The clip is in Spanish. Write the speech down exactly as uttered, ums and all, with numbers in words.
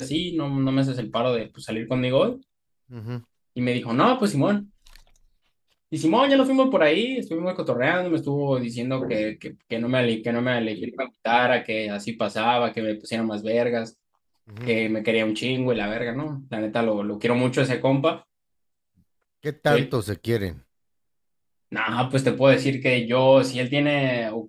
así, no, no me haces el paro de pues, salir conmigo hoy. Uh-huh. Y me dijo, no, pues Simón. Y Simón, ya nos fuimos por ahí, estuvimos cotorreando, me estuvo diciendo que, que, que no me que no me alimentara, que así pasaba, que me pusieran más vergas, uh-huh. que me quería un chingo y la verga, ¿no? La neta, lo, lo quiero mucho ese compa. ¿Qué tanto sí. se quieren? No, pues te puedo decir que yo, si él tiene,